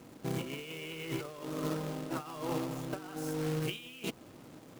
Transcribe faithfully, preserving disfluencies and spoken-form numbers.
Jedoch auf das die